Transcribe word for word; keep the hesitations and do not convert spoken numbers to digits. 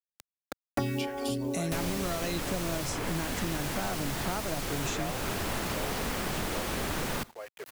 And I remember Our Lady filming us in nineteen ninety-five in a private operation.